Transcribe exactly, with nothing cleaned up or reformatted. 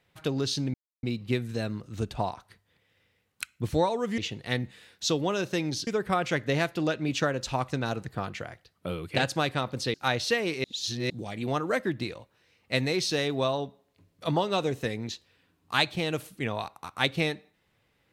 to listen to me give them the talk before I'll review. And so one of the things, through their contract, they have to let me try to talk them out of the contract. Oh, okay. That's my compensation. I say, why do you want a record deal? And they say, well, among other things, I can't, you know, I can't